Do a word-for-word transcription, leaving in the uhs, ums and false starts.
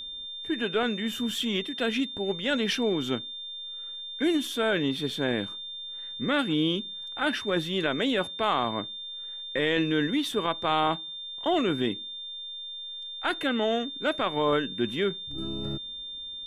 Tu te donnes du souci et tu t'agites pour bien des choses. Une seule nécessaire. Marie a choisi la meilleure part. Elle ne lui sera pas enlevée. Acclamons la parole de Dieu.